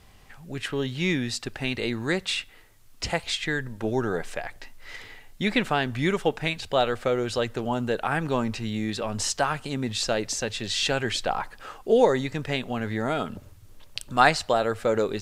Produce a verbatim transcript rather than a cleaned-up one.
which we'll use to paint a rich, textured border effect. You can find beautiful paint splatter photos like the one that I'm going to use on stock image sites such as Shutterstock, or you can paint one of your own. My splatter photo is